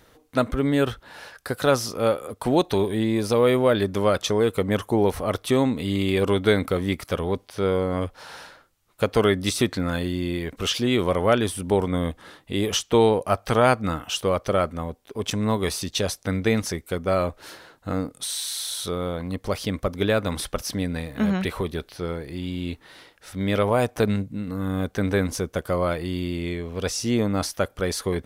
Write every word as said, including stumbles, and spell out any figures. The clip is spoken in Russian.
Например, как раз э, квоту и завоевали два человека, Меркулов Артем и Руденко Виктор, вот, э, которые действительно и пришли, ворвались в сборную. И что отрадно, что отрадно, вот очень много сейчас тенденций, когда э, с э, неплохим подглядом спортсмены э, угу. приходят, э, и мировая тен, э, тенденция такова, и в России у нас так происходит.